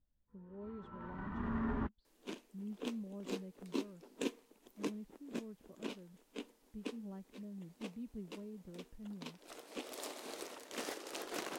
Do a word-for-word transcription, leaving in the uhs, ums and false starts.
The warriors were lounging in groups, musing more than they conversed, and when a few words were uttered, speaking like men who deeply weighed their opinions.